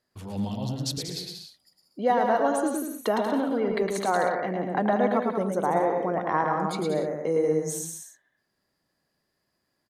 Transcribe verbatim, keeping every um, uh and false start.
role models in space. Yeah, that list is definitely a good start. And another couple things that I want to add on to it is